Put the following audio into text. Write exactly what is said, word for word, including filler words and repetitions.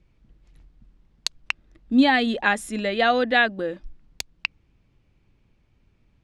Míayi asi le yawóɖagbe.